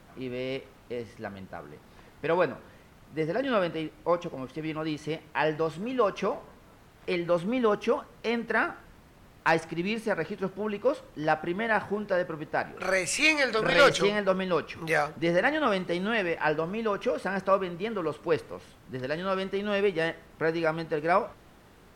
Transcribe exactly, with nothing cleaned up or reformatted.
y B es lamentable. Pero bueno, desde el año noventa y ocho, como usted bien lo dice, al dos mil ocho, el dos mil ocho entra a inscribirse a registros públicos la primera junta de propietarios. Recién el dos mil ocho. Recién el dos mil ocho. Ya. Desde el año noventa y nueve al dos mil ocho se han estado vendiendo los puestos. Desde el año noventa y nueve ya prácticamente el Grau